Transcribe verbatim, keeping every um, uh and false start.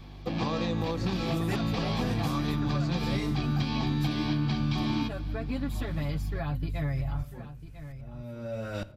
Regular surveys throughout the area. Throughout the area. Uh...